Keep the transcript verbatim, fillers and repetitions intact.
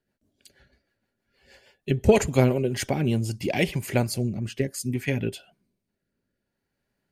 In Portugal und in Spanien sind die Eichenpflanzungen am stärksten gefährdet.